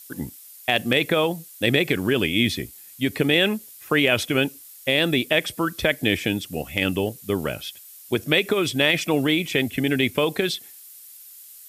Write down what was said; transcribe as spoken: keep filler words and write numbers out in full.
At Maaco, they make it really easy. You come in, free estimate, and the expert technicians will handle the rest. With Maaco's national reach and community focus,